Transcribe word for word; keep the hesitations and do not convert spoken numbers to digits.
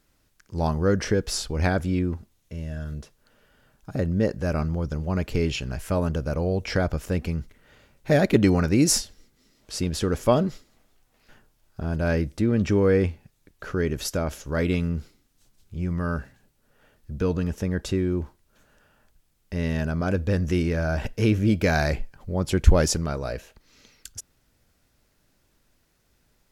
long road trips, what have you. And I admit that on more than one occasion, I fell into that old trap of thinking, hey, I could do one of these. Seems sort of fun. And I do enjoy creative stuff, writing, humor, building a thing or two. And I might have been the uh, A V guy once or twice in my life.